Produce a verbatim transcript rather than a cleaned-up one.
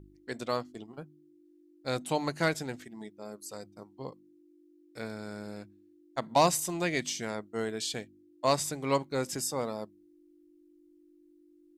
Bir dram filmi. Ee, Tom McCarthy'nin filmiydi abi zaten bu. Ee, ya Boston'da geçiyor abi böyle şey. Boston Globe gazetesi var abi.